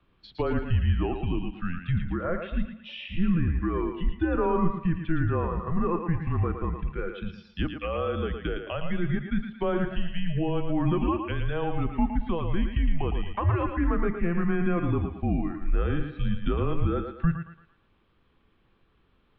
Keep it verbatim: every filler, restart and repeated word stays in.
Spider T V is also level three. Dude, we're actually chilling, bro. Keep that auto skip turned on. I'm gonna upgrade some of my pumpkin patches. Yep, I like that. I'm gonna get this Spider T V one more level up, and now I'm gonna focus on making money. I'm gonna upgrade my, my cameraman now to level four. Nicely done. That's pretty...